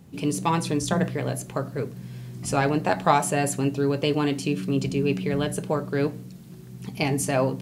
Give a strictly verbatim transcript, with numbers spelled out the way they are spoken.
You can sponsor and start a peer-led support group. So I went that process, went through what they wanted to for me to do a peer-led support group. And so